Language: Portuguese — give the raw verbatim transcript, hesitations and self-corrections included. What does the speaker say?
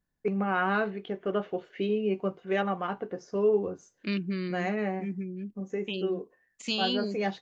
Tem uma ave que é toda fofinha e quando tu vê ela mata pessoas, Uhum, né. uhum. Não sei se Sim, tu mas sim. assim, acho